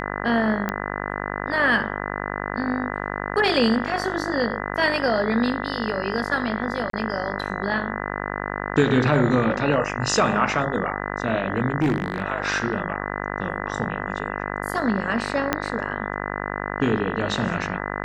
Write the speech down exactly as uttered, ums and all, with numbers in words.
嗯，那嗯，桂林它是不是在那个人民币有一个上面它是有那个图的啊？对对，它有一个，它叫什么象牙山，对吧？在人民币五元还是十元吧的后面，我记得是。象牙山是吧？对对，叫象牙山。